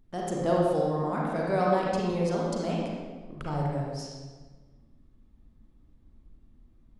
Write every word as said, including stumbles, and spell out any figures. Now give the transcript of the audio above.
That's a doleful remark for a girl nineteen years old to make, replied Rose.